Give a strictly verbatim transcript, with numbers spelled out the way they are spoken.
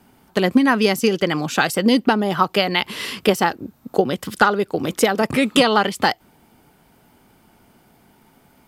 Että minä vien silti ne mun shaiset. Nyt mä menen hakemaan ne kesäkumit, talvikumit sieltä kellarista.